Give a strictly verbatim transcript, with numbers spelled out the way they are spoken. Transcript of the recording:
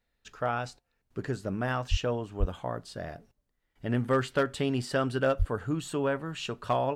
Christ, because the mouth shows where the heart's at. And in verse thirteen, he sums it up, for whosoever shall call